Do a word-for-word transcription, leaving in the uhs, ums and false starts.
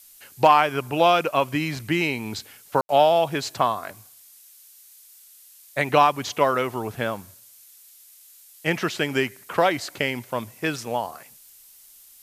by the blood of these beings for all his time. And God would start over with him. Interestingly, Christ came from his line.